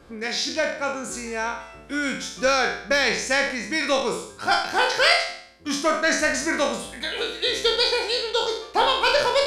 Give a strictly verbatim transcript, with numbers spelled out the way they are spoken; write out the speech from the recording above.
Ne şiddet kadınsın ya. üç, dört, beş, sekiz, bir, dokuz. Ka kaç kaç? üç, dört, beş, sekiz, bir, dokuz. üç, dört, beş, sekiz, bir, dokuz. Tamam hadi kapat.